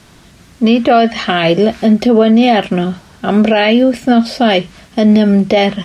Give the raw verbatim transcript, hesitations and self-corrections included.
Nid oedd haul yn tywynnu arno am rai wythnosau yn nyfnder.